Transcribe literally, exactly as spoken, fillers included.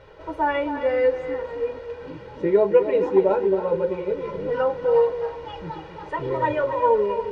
Ako sa Rangers. Sige, bro, please, di ba? Di ba babatiin? Hello po. Saan po kayo umuwi?